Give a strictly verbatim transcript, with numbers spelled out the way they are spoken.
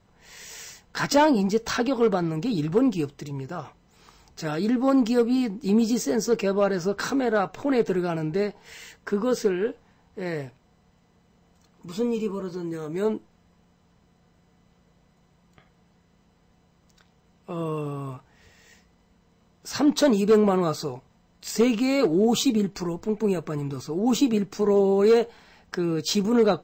가장 이제 타격을 받는 게 일본 기업들입니다. 자, 일본 기업이 이미지 센서 개발해서 카메라 폰에 들어가는데 그것을 예, 무슨 일이 벌어졌냐면 어, 삼천이백만 화소 세계의 오십일 퍼센트 뿡뿡이 아빠님도서 오십일 퍼센트의 그 지분을 갖고